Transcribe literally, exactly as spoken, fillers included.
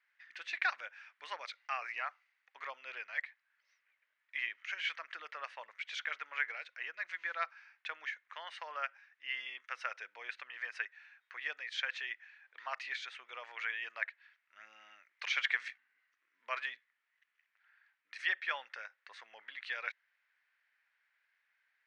I to ciekawe, bo zobacz, Azja, ogromny rynek i przecież tam tyle telefonów, przecież każdy może grać, a jednak wybiera czemuś konsole i pecety, bo jest to mniej więcej po jednej trzeciej. Matt jeszcze sugerował, że jednak mm, troszeczkę wi- bardziej dwie piąte to są mobilki, a reszta